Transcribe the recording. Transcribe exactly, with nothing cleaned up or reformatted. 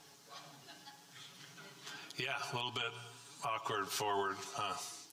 Yeah, a little bit awkward forward, huh?